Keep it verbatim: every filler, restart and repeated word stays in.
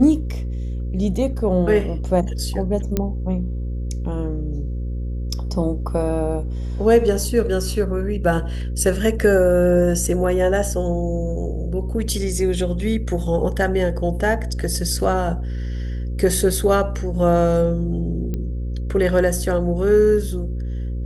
unique. L'idée qu'on oui, on peut être complètement... Oui. Euh, donc... Euh... Oui, bien sûr, bien sûr. Oui, oui. Ben, c'est vrai que ces moyens-là sont beaucoup utilisés aujourd'hui pour entamer un contact, que ce soit, que ce soit pour, euh, pour les relations amoureuses ou